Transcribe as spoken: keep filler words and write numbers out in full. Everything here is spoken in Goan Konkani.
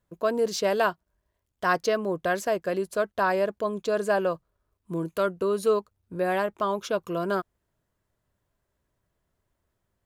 सामको निर्शेला. ताचे मोटारसायकलीचो टायर पंक्चर जालो म्हूण तो डोजोक वेळार पावंक शकलो ना.